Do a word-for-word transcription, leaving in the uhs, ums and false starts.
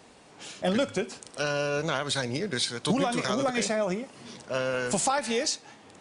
En lukt het? Uh, nou, we zijn hier, dus tot hoe lang, nu toe gaan hoe lang is hij al hier? Uh, For five years?